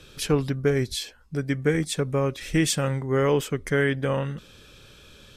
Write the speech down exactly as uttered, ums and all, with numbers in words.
Debates. The debates about Hishang were also carried on.